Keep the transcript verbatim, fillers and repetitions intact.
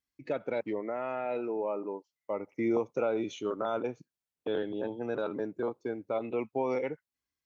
tradicional o a los partidos tradicionales que venían generalmente ostentando el poder,